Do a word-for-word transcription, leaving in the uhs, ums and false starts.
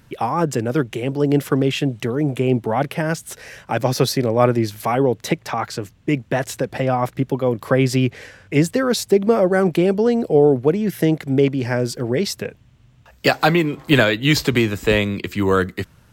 odds and other gambling information during game broadcasts. I've also seen a lot of these viral TikToks of big bets that pay off, people going crazy. Is there a stigma around gambling, or what do you think maybe has erased it? Yeah, I mean, you know, it used to be the thing if you were if